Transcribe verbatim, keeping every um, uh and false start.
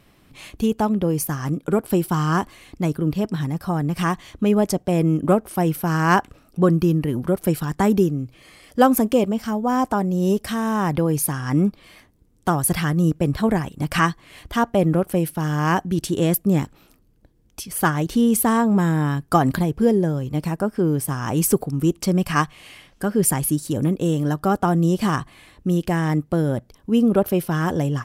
ที่ต้องโดยสารรถไฟฟ้าในกรุงเทพมหานครนะคะไม่ว่าจะเป็นรถไฟฟ้าบนดินหรือรถไฟฟ้าใต้ดินลองสังเกตไหมคะว่าตอนนี้ค่าโดยสารต่อสถานีเป็นเท่าไหร่นะคะถ้าเป็นรถไฟฟ้า บี ที เอส เนี่ยสายที่สร้างมาก่อนใครเพื่อนเลยนะคะก็คือสายสุขุมวิทใช่ไหมคะก็คือสายสีเขียวนั่นเองแล้วก็ตอนนี้ค่ะมีการเปิดวิ่งรถไฟฟ้าหล